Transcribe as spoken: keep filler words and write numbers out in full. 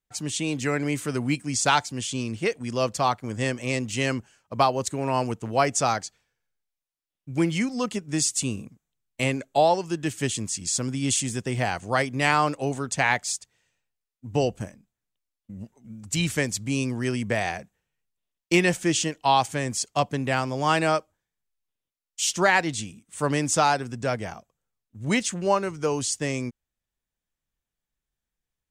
Machine joining me for the weekly Sox Machine hit. We love talking with him and Jim about what's going on with the White Sox. When you look at this team and all of the deficiencies, some of the issues that they have right now, an overtaxed bullpen, defense being really bad, inefficient offense up and down the lineup, strategy from inside of the dugout. Which one of those things